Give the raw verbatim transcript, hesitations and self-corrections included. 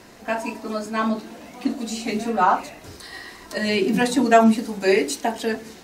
Wakacje, które znam od kilkudziesięciu lat i wreszcie udało mi się tu być, także